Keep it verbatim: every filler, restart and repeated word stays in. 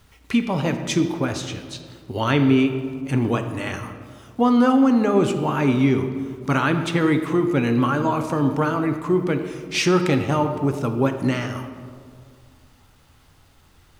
People have two questions. Why me and what now? Well, no one knows why you, but I'm Terry Crouppen, and my law firm Brown and Crouppen sure can help with the what now.